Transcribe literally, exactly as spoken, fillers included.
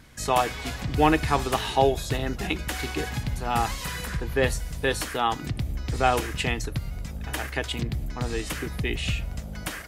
side, you want to cover the whole sandbank to get uh, the best, best um, available chance of uh, catching one of these good fish.